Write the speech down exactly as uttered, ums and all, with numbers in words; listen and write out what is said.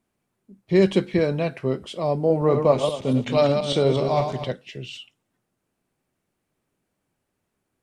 Peer-to-peer networks are more robust than client-server architectures.